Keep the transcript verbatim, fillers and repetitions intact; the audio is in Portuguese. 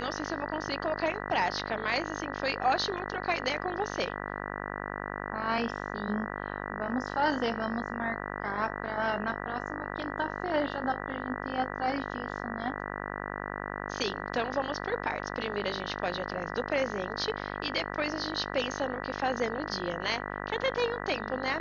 não sei se eu vou conseguir colocar em prática, mas assim, foi ótimo trocar ideia com você. Ai, sim. Vamos fazer, vamos marcar pra na próxima quinta-feira, já dá pra gente ir atrás disso, né? Sim, então vamos por partes. Primeiro a gente pode ir atrás do presente e depois a gente pensa no que fazer no dia, né? Que até tem um tempo, né?